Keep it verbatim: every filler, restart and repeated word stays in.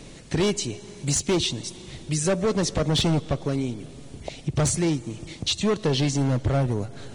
Третье – беспечность, беззаботность по отношению к поклонению. И последнее, четвертое жизненное правило